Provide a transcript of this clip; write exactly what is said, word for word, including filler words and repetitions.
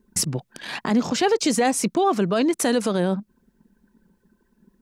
בו. אני חושבת שזה הסיפור, אבל בואי נצא לברר.